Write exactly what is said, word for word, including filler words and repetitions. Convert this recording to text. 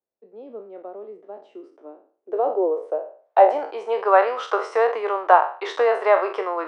Дней во мне боролись два чувства, два голоса. Один из них говорил, что все это ерунда, и что я зря выкинула